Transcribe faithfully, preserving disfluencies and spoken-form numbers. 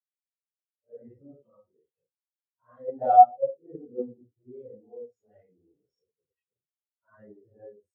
There is no conflict. And uh, that is going to create a more sliding situation. And uh,